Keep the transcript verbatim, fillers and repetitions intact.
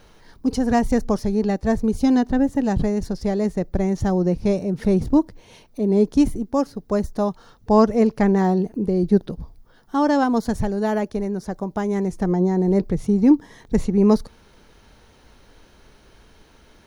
Muchas gracias por seguir la transmisión a través de las redes sociales de Prensa U D G en Facebook, en X y por supuesto por el canal de YouTube. Ahora vamos a saludar a quienes nos acompañan esta mañana en el Presidium. Recibimos